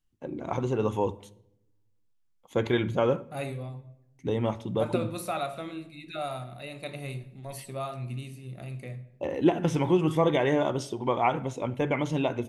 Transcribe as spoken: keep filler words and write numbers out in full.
احدث الاضافات. فاكر البتاع ده؟ ايوه. تلاقيه محطوط بقى فانت كل. بتبص على الافلام الجديده ايا كان ايه هي، مصري بقى انجليزي ايا كان. آه، لا بس ما كنتش بتفرج عليها بقى، بس ببقى عارف، بس متابع مثلا، لا ده